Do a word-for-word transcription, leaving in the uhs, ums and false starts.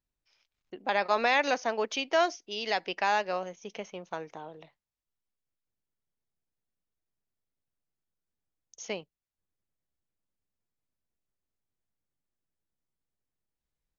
Para comer los sanguchitos y la picada que vos decís que es infaltable. Sí.